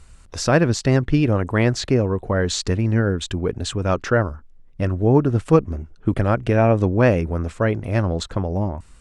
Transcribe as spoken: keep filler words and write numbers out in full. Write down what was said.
The sight of a stampede on a grand scale requires steady nerves to witness without tremor, and woe to the footman who cannot get out of the way when the frightened animals come along.